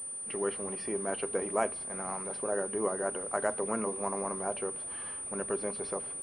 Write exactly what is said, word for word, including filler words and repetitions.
situation when he see a matchup that he likes, and um, that's what I got to do. I got to I got to win those one-on-one matchups when it presents itself.